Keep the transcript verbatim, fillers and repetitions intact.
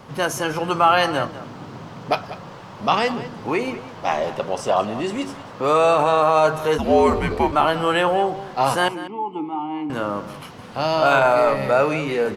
Putain, c'est un jour de marraine. Bah, marraine? Oui. Bah, t'as pensé à ramener des huîtres? Ah, oh, très drôle, mais pas marraine Molero. Ah. C'est un jour de marraine. Ah, euh, okay. Bah oui. Euh...